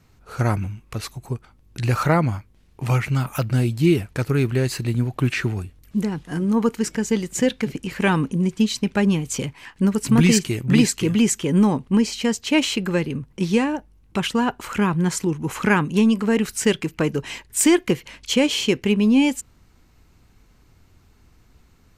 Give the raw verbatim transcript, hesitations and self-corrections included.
храмом, поскольку для храма важна одна идея, которая является для него ключевой. Да, но вот вы сказали церковь и храм, идентичные понятия. Но вот смотрите, близкие, близкие, близкие. Но мы сейчас чаще говорим: я пошла в храм на службу, в храм. Я не говорю в церковь пойду. Церковь чаще применяется